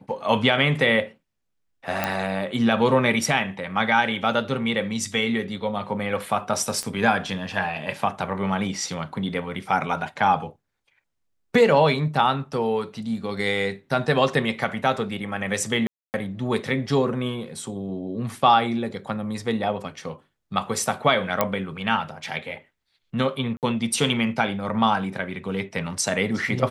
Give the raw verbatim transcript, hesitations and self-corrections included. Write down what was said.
Ovviamente eh, il lavoro ne risente, magari vado a dormire e mi sveglio e dico ma come l'ho fatta sta stupidaggine, cioè è fatta proprio malissimo e quindi devo rifarla da capo. Però intanto ti dico che tante volte mi è capitato di rimanere sveglio magari due o tre giorni su un file che quando mi svegliavo faccio, ma questa qua è una roba illuminata, cioè che no- in condizioni mentali normali, tra virgolette, non sarei riuscito a